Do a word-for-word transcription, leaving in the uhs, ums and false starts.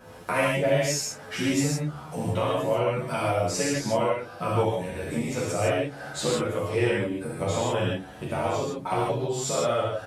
Eingängs schließen und dann vor allem äh, sechsmal am Wochenende. In dieser Zeit soll der Verkehr mit Personen mit Autos äh,